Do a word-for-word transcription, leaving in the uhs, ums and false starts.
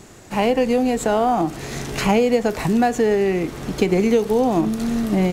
과일을 이용해서 과일에서 단맛을 이렇게 내려고 음. 네.